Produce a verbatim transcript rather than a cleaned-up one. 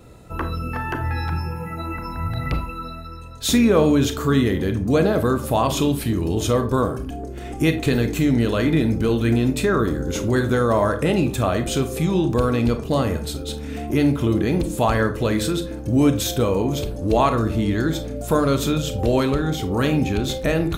C O is created whenever fossil fuels are burned. It can accumulate in building interiors where there are any types of fuel-burning appliances, including fireplaces, wood stoves, water heaters, furnaces, boilers, ranges, and